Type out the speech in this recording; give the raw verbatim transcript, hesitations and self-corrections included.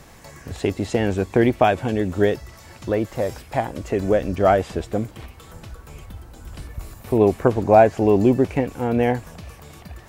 The Safety Sand is a thirty-five hundred grit latex patented wet and dry system. Put a little Purple Glide, a little lubricant on there.